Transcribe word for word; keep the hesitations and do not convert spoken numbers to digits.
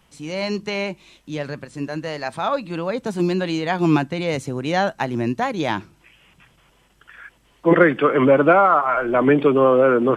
presidente y el representante de la FAO, y que Uruguay está asumiendo liderazgo en materia de seguridad alimentaria. Correcto. En verdad, lamento no haber, no